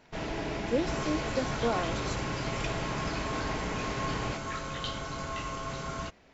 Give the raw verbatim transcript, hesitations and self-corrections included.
This is the flight.